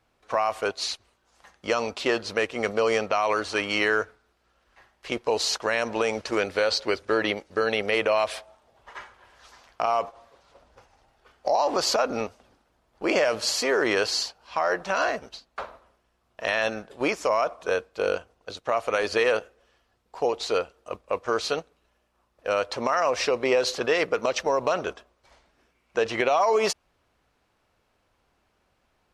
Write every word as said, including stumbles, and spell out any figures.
profits, young kids making a million dollars a year, people scrambling to invest with Bernie, Bernie Madoff. Uh, all of a sudden, we have serious, hard times. And we thought that, uh, as the prophet Isaiah quotes a, a, a person, uh, tomorrow shall be as today, but much more abundant. That you could always